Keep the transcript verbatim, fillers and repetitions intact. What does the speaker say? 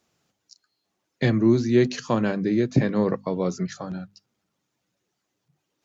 امروز یک خوانندهی تنور آواز میخواند.